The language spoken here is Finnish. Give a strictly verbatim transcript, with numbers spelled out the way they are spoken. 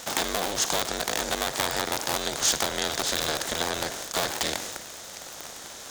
en mä usko, että en nämäkään herrat on niin sitä mieltä sillä, että kyllähän ne kaikki